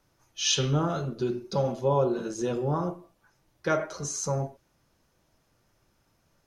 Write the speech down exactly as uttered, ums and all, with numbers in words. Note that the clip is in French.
Chemin de Tanvol, zéro un, quatre cent